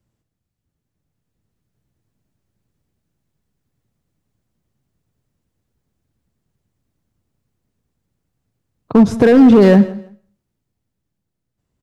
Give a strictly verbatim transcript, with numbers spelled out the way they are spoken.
Constrange.